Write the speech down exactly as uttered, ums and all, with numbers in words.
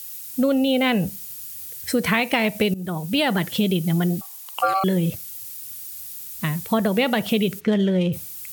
นู่นนี่นั่นสุดท้ายกลายเป็นดอกเบี้ยบัตรเครดิตเนี่ยมันเลยอ่ะพอดอกเบี้ยบัตรเครดิตเกินเลย